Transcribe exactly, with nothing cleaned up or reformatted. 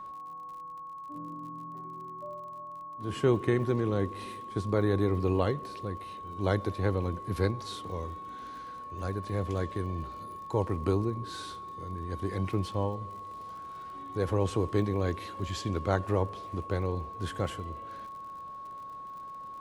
The show came to me like just by the idea of the light, like light that you have at like events, or light that you have like in corporate buildings, and you have the entrance hall. Therefore also a painting like what you see in the backdrop, the panel discussion.